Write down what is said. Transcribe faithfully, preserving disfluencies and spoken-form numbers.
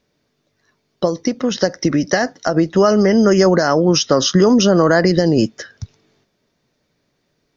Pel tipus d'activitat, habitualment no hi haurà ús dels llums en horari de nit.